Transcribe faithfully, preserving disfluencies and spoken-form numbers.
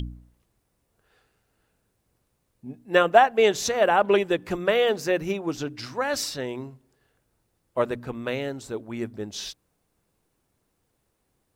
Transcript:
Now, that being said, I believe the commands that he was addressing are the commands that we have been studying.